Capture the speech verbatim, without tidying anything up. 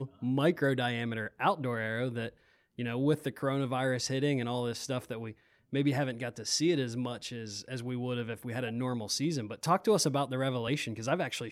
micro diameter outdoor arrow that, you know, with the coronavirus hitting and all this stuff that we maybe haven't got to see it as much as, as we would have if we had a normal season. But talk to us about the Revelation, because I've actually